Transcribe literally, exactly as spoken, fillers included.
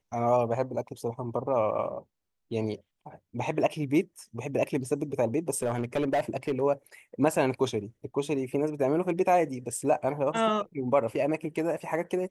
انا اه بحب الاكل بصراحه من بره يعني. بحب الاكل البيت، بحب الاكل المسبك بتاع البيت. بس لو هنتكلم بقى في الاكل اللي هو مثلا الكشري، الكشري في ناس بتعمله في البيت عادي، بس لا انا لو واخد اكل اه. من بره في اماكن كده، في حاجات كده